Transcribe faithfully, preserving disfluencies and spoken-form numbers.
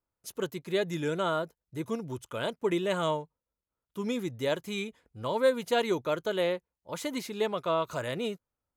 कांयच प्रतिक्रिया दिल्यो नात देखून बुचकळ्यांत पडिल्लें हांव. तुमी विद्यार्थी नवे विचार येवकारतले अशें दिशिल्लें म्हाका खऱ्यांनीच.